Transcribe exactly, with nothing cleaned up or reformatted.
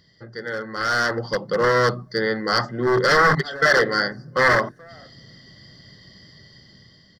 تنقل معاه مخدرات، تنقل معاه فلوس، اه مش فارق معاه. اه